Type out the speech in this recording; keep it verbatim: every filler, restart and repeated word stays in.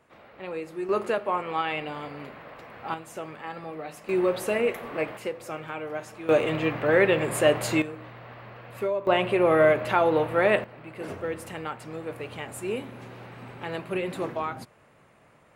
Anyways, we looked up online um, on some animal rescue website, like tips on how to rescue an injured bird, and it said to throw a blanket or a towel over it because birds tend not to move if they can't see, and then put it into a box.